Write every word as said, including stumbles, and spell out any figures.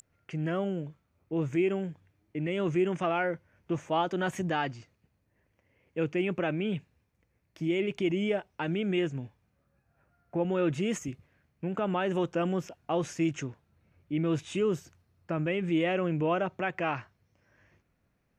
que não ouviram e nem ouviram falar do fato na cidade. Eu tenho para mim que ele queria a mim mesmo. Como eu disse, nunca mais voltamos ao sítio, e meus tios também vieram embora para cá.